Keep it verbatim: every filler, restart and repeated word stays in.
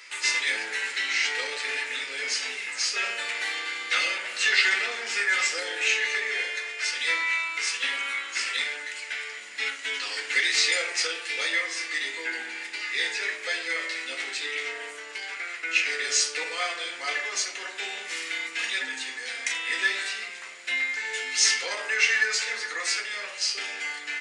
Смех, что тебе, милая, снится над тишиной замерзающих рек. Снег, снег, снег. Долго ли сердце твое с берегу ветер поет на пути? Через туманы, мороз и пургу мне до тебя не дойти. Вспомнишь, и если взгрустнется